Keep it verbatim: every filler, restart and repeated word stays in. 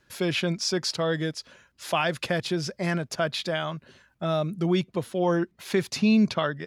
efficient, six targets, five catches, and a touchdown. Um, the week before, fifteen targets.